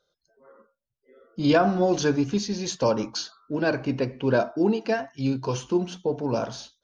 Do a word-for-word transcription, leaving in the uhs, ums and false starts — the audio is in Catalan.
Hi ha molts edificis històrics, una arquitectura única i costums populars.